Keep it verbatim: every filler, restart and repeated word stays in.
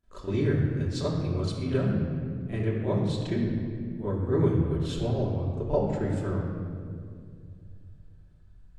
Clear that something must be done, and at once too, or ruin would swallow up the poultry firm.